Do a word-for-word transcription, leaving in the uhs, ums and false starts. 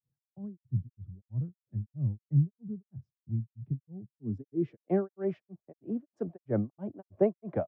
All you have to do is water and mow, and they'll do the rest. Weed control, fertilization, aeration, and even some things you might not think of.